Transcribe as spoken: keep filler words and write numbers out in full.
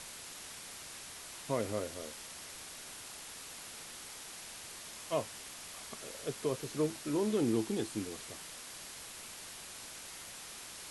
はいはいはい。あ、えっと、私ロン、ロンドンにろくねん住んでました。